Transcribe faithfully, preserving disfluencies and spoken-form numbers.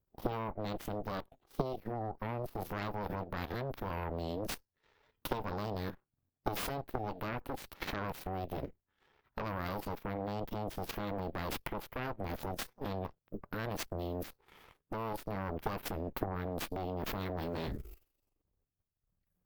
He mentioned that he who earns his livelihood by unfair means, Cavallina, is sent to the darkest house region. Otherwise, if one maintains his family by prescribed methods and honest means, there is no objection to one's being a family man.